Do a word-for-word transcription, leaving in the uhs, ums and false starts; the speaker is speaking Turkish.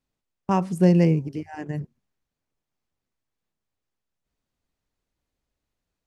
Hafızayla ilgili yani.